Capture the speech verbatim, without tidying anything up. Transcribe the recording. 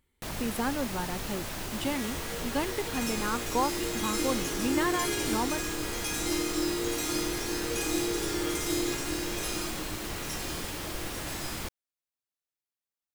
પિઝાનો દ્વારા થયું, જેણે ગંટખંડના ગોથિક ભાગોને મિનારાની રોમન